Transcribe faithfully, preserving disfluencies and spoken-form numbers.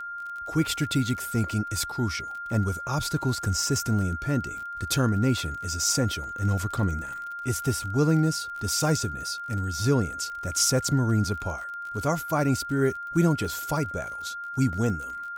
Quick strategic thinking is crucial, and with obstacles consistently impending, determination is essential in overcoming them. It's this willingness, decisiveness, and resilience that sets Marines apart. With our fighting spirit, we don't just fight battles, we win them.